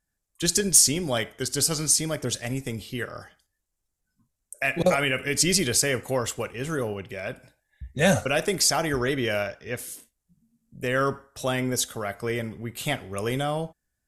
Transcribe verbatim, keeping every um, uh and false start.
just didn't seem like this. Just doesn't seem like there's anything here. And, well, I mean, it's easy to say, of course, what Israel would get. Yeah. But I think Saudi Arabia, if they're playing this correctly, and we can't really know,